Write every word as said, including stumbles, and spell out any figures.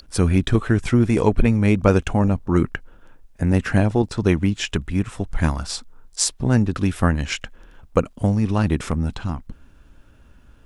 So he took her through the opening made by the torn-up root, and they traveled till they reached a beautiful palace, splendidly furnished, but only lighted from the top.